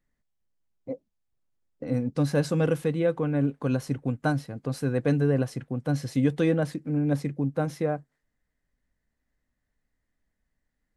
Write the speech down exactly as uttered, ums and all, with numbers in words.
E- Entonces a eso me refería con el, con la circunstancia. Entonces depende de las circunstancias. Si yo estoy en una, ci- en una circunstancia,